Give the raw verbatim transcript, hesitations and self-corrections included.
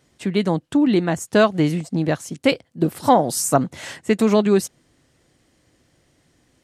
postulé dans tous les masters des universités de France. C'est aujourd'hui aussi